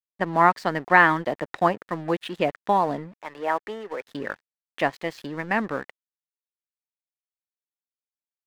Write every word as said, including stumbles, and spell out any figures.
The marks on the ground at the point from which he had fallen and the Albee were here, just as he remembered.